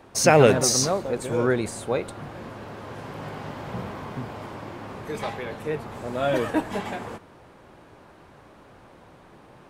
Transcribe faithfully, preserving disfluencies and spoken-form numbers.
Salads. Milk. It's good. Really sweet. Feels like being a kid. I know.